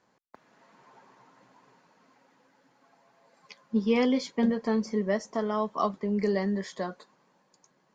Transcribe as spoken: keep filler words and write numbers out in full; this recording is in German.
Jährlich findet ein Silvesterlauf auf dem Gelände statt.